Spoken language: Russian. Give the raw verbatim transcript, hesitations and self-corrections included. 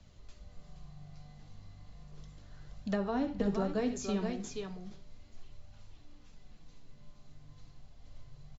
Давай, предлагай тему.